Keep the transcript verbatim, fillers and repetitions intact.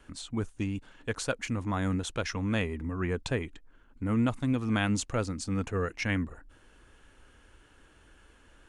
with the exception of my own especial maid, Maria Tate, know nothing of the man's presence in the turret chamber.